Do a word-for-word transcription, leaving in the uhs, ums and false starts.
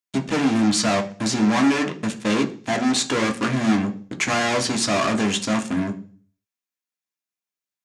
He pitied himself as he wondered if fate had in store for him the trials he saw others suffering.